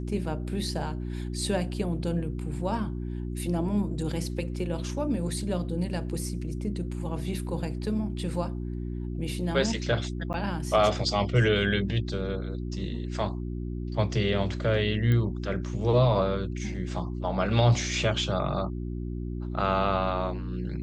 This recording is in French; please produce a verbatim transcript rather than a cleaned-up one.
va plus à ceux à qui on donne le pouvoir, finalement, de respecter leur choix, mais aussi leur donner la possibilité de pouvoir vivre correctement, tu vois? Mais Ouais, finalement, c'est clair. voilà, c'est Bah, enfin, c'est un peu le, le but. Euh, t'es, enfin, quand tu es en tout cas élu ou que tu as le pouvoir, euh, tu, enfin, normalement, tu cherches à, à,